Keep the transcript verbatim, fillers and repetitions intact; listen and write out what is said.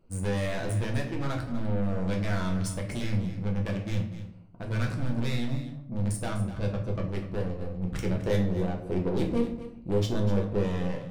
אז באמת אם אנחנו רגע מסתכלים ומדלגים, אז אנחנו אומרים, מן הסתם נבחרת ארצות הברית מבחינתנו היא הפייבוריטית, יש לנו את